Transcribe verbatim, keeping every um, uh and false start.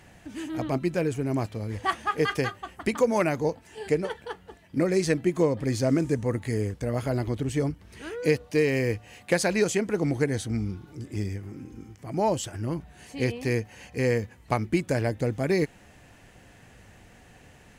A Pampita le suena más todavía. Este, Pico Mónaco, que no, no le dicen Pico precisamente porque trabaja en la construcción, este, que ha salido siempre con mujeres um, eh, famosas, ¿no? Sí. Este, eh, Pampita es la actual pareja.